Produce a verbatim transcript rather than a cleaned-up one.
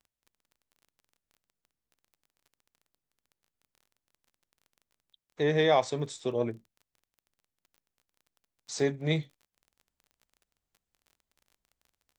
ايه هي عاصمة استراليا؟ سيدني.